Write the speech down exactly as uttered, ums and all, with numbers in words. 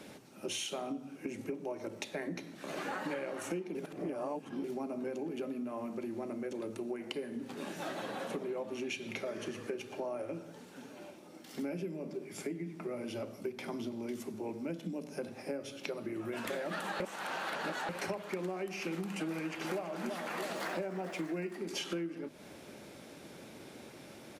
a son who's built like a tank. Now, if he could, you know, he won a medal, he's only nine, but he won a medal at the weekend from the opposition coach's best player. Imagine what, if he grows up and becomes a league footballer, imagine what that house is going to be rent out. The copulation to these clubs, how much a week Steve's going to...